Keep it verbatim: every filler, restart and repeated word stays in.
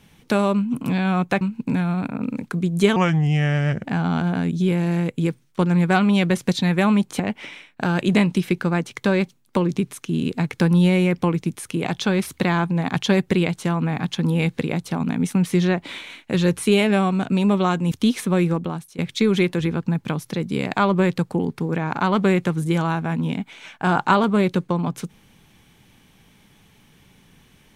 To tak akoby delenie je, je podľa mňa veľmi nebezpečné, veľmi ťa identifikovať, kto je politický a kto nie je politický a čo je správne a čo je priateľné a čo nie je priateľné. Myslím si, že, že cieľom mimovládnych v tých svojich oblastiach, či už je to životné prostredie, alebo je to kultúra, alebo je to vzdelávanie, alebo je to pomoc